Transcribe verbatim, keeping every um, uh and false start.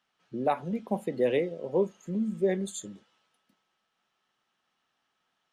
L'armée confédérée reflue vers le sud.